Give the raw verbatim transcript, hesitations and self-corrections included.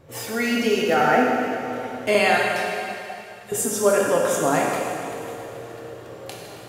three D die, and this is what it looks like.